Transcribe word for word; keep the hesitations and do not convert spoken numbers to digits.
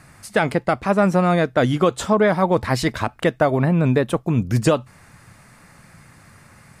치지 않겠다, 파산 선언하겠다, 이거 철회하고 다시 갚겠다고는 했는데 조금 늦었.